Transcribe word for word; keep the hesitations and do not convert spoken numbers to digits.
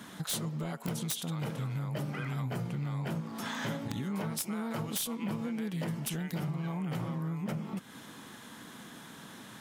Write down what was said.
So backwards and stunned, I don't know, don't know, don't know. Even last night I was something of an idiot, drinking alone in my room.